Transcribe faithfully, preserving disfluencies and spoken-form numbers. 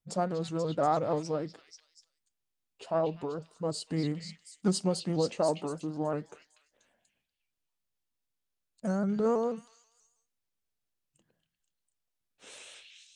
time it was really bad, I was like, childbirth must be, this must be what childbirth is like. And, uh,